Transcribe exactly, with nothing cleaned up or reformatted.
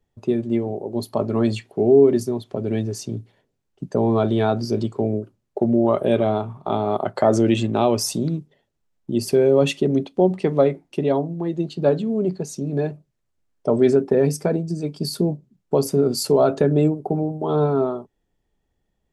ter ali o- alguns padrões de cores, né, uns padrões assim que estão alinhados ali com como era a, a casa original, assim. Isso eu acho que é muito bom, porque vai criar uma identidade única, assim, né? Talvez até arriscaria em dizer que isso possa soar até meio como uma,